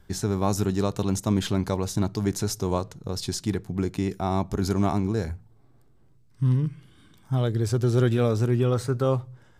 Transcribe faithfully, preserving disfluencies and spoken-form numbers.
Kdy se ve vás zrodila tato myšlenka vlastně na to vycestovat z České republiky a proč zrovna Anglie? Hmm. Ale kdy se to zrodilo? Zrodilo se to